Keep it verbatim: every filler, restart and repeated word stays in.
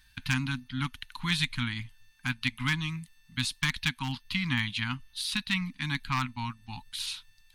attendant looked quizzically at the grinning, bespectacled teenager sitting in a cardboard box.